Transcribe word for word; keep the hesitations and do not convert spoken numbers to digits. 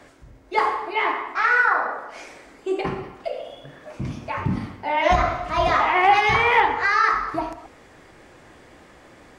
Ja, ja. Auw. Ja. Ja. Ja. Ja. Ja.